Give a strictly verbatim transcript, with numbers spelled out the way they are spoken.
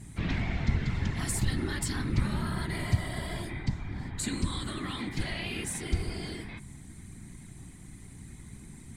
I spend my time running to all the wrong places.